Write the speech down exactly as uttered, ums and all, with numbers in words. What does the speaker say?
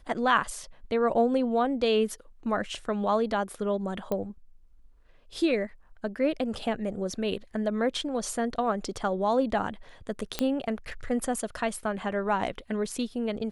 At last, they were only one day's march from Wali Dad's little mud home. Here, a great encampment was made, and the merchant was sent on to tell Wali Dad that the king and princess of Khaistan had arrived and were seeking an